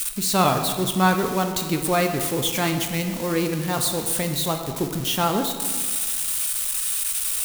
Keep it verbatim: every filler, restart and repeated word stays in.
Besides, was Margaret one to give way before strange men or even household friends like the cook and Charlotte?